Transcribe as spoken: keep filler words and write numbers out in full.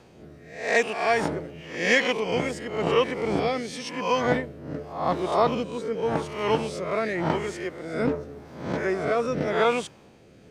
Ето, а искаме. Ние като български патриоти призоваваме всички българи, ако това го допуснем Българското народно събрание и българския президент, да излязат на гражданско